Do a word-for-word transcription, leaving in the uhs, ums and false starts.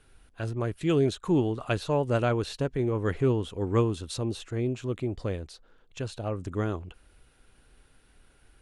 As my feelings cooled, I saw that I was stepping over hills or rows of some strange-looking plants just out of the ground.